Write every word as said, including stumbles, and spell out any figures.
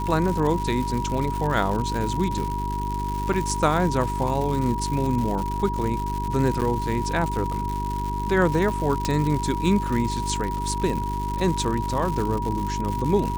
planet rotates in twenty-four hours as we do, but its tides are following its moon more quickly than it rotates after them. They are therefore tending to increase its rate of spin and to retard the revolution of the moon.